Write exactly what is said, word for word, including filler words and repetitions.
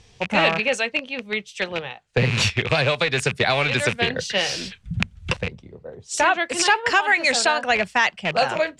Good, because I think you've reached your limit. Thank you. I hope I disappear. I want to disappear. Thank you. Very Stop, stop covering your song like a fat kid. That's what I'm